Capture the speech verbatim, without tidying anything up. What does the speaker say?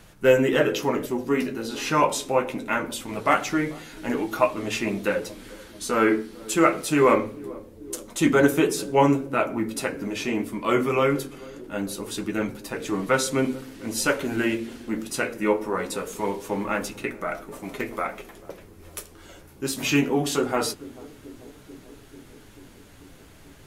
then the electronics will read that there's a sharp spike in amps from the battery, and it will cut the machine dead. So two, two, um, two benefits. One, that we protect the machine from overload, and obviously we then protect your investment. And secondly, we protect the operator from, from anti-kickback or from kickback. This machine also has